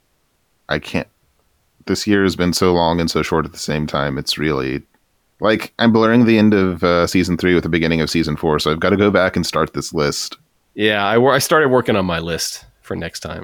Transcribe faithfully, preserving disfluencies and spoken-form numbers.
I can't. This year has been so long and so short at the same time. It's really like I'm blurring the end of uh, season three with the beginning of season four. So I've got to go back and start this list. Yeah, I, I started working on my list for next time.